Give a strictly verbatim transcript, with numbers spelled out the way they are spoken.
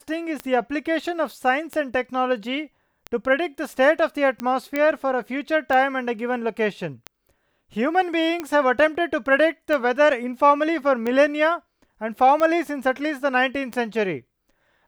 Forecasting is the application of science and technology to predict the state of the atmosphere for a future time and a given location. Human beings have attempted to predict the weather informally for millennia and formally since at least the nineteenth century.